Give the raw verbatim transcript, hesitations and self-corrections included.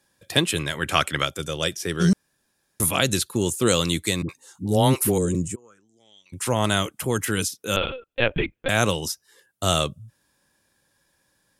tension that we're talking about, that the lightsaber mm-hmm. provide this cool thrill, and you can long for, enjoy long, drawn out, torturous, uh, epic battles. Uh,